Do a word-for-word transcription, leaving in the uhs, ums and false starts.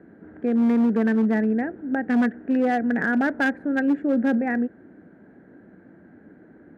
কেমনে নিবেন আমি জানি না, বাট আমার ক্লিয়ার মানে আমার পার্সোনালি সেইভাবে আমি